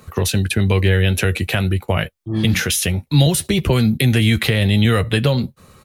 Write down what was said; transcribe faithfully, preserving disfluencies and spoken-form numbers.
crossing between Bulgaria and Turkey can be quite mm. interesting. Most people in, in the U K and in Europe, they don't